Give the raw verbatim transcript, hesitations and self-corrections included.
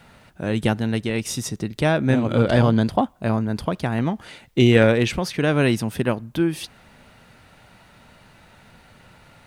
Euh, les Gardiens de la Galaxie, c'était le cas. Même Iron Man, euh, Iron Man trois. Iron Man trois, carrément. Et, euh, et je pense que là, voilà, ils ont fait leurs deux films.